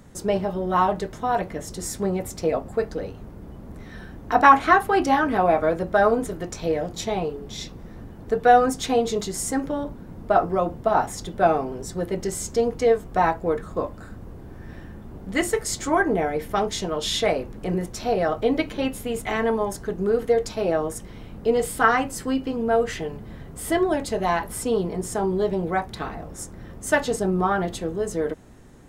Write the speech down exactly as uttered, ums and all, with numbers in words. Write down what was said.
This may have allowed Diplodocus to swing its tail quickly. About halfway down, however, the bones of the tail change. The bones change into simple but robust bones with a distinctive backward hook. This extraordinary functional shape in the tail indicates these animals could move their tails in a side-sweeping motion similar to that seen in some living reptiles, such as a monitor lizard.